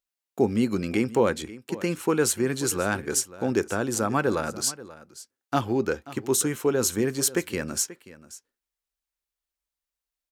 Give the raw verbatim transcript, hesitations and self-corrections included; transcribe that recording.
Comigo ninguém pode, que tem folhas verdes largas, com detalhes amarelados. Arruda, que possui folhas verdes pequenas.